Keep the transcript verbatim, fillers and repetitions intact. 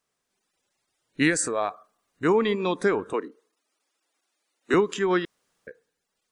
イエスは病人の手を取り、病気を癒して、